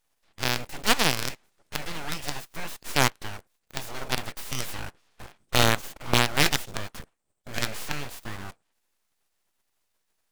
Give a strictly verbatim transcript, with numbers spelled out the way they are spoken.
And to begin with, I'm going to read you the first chapter as a little bit of a teaser of my latest book, The Science Final.